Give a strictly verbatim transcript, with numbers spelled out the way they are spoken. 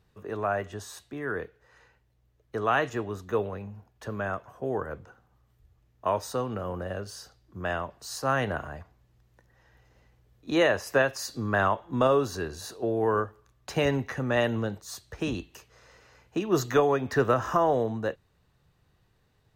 of Elijah's spirit. Elijah was going to Mount Horeb, also known as Mount Sinai. Yes, that's Mount Moses, or Ten Commandments Peak. He was going to the home that